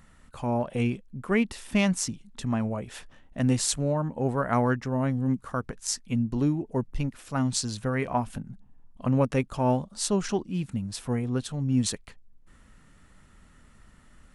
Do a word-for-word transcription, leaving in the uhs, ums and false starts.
call a great fancy to my wife, and they swarm over our drawing-room carpets in blue or pink flounces very often, on what they call social evenings for a little music.